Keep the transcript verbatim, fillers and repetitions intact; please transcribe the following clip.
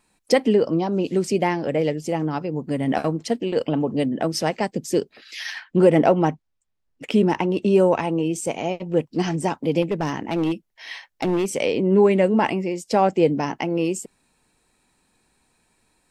Chất lượng nha, Lucy đang ở đây là Lucy đang nói về một người đàn ông. Chất lượng là một người đàn ông soái ca thực sự, người đàn ông mà khi mà anh ấy yêu, anh ấy sẽ vượt ngàn dặm để đến với bạn, anh ấy anh ấy sẽ nuôi nấng bạn, anh sẽ cho tiền bạn, anh ấy sẽ